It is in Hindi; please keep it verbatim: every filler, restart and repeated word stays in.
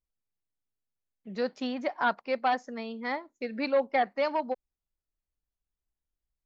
जो चीज आपके पास नहीं है फिर भी लोग कहते हैं वो